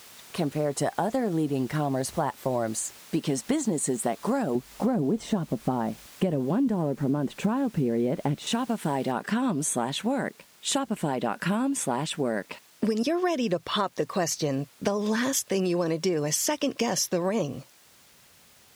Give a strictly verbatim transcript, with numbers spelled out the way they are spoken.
compared to other leading commerce platforms. Because businesses that grow, grow with Shopify. Get a one dollar per month trial period at shopify.com slash work. Shopify.com slash work. When you're ready to pop the question, the last thing you want to do is second guess the ring.